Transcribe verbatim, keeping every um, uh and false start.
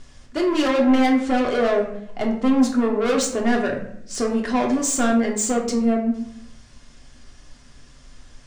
Then the old man fell ill, and things grew worse than ever. So he called his son and said to him,